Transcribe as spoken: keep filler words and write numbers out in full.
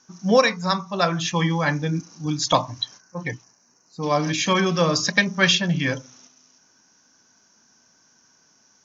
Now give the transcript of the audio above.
more example I will show you and then we'll stop it. Okay, so I will show you the second question here.